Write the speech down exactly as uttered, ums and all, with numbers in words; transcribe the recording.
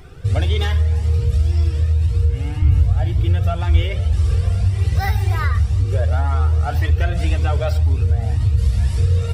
बन गई ना अरे तीन चलेंगे घर और फिर कल जी जाऊंगा स्कूल में।